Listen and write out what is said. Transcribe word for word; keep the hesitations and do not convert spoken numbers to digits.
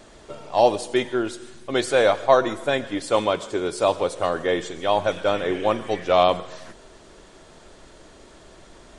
All the speakers, let me say a hearty thank you so much to the Southwest congregation. Y'all have done a wonderful job.